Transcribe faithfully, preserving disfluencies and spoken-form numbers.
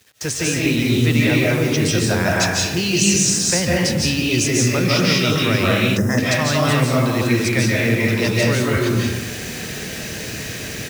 To see the video images of that, he's spent, he is emotionally drained. At times I wondered if he was going to be able to get through.